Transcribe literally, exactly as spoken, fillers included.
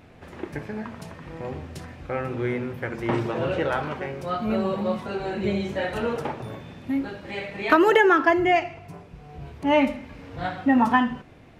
Keren kan? Oh, kalau nungguin Ferdi bangun sih lama kayaknya. Waktu waktu di step lu teriak-teriak. Kamu udah makan, Dek? Hei, udah makan?